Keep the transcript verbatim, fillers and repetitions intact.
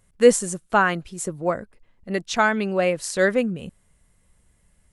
This is a fine piece of work, and a charming way of serving me.